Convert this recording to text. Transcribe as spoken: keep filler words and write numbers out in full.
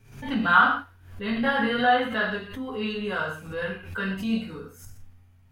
the map, Linda realized that the two areas were contiguous.